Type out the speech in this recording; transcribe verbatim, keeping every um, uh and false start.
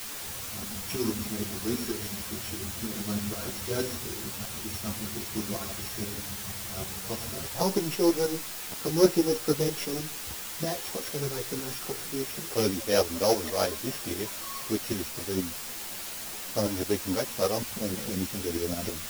children can make a research which is human-based strategy is something which we'd like to see um, prosper. Helping children from working with prevention, that's what's going to make the most contribution. thirty thousand dollars raised this year, which is to be something to be congratulated on when, when you can get the amount of